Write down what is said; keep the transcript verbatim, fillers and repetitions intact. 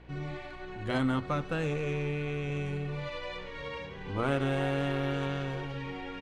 गणपतये वर